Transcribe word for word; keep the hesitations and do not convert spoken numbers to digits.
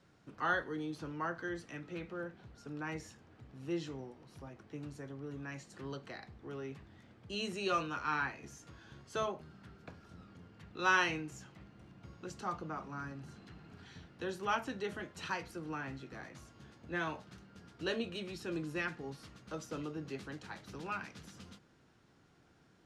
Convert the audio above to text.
art, we're gonna use some markers and paper, some nice visuals, like things that are really nice to look at, really easy on the eyes. So lines, let's talk about lines. There's lots of different types of lines, you guys. Now, let me give you some examples of some of the different types of lines.